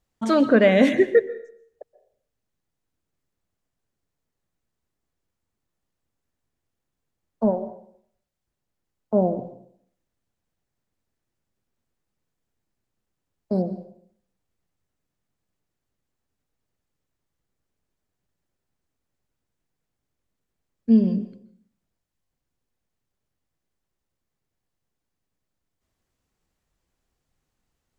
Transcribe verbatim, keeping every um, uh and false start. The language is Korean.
좀 그래. 어, 어, 어. 음.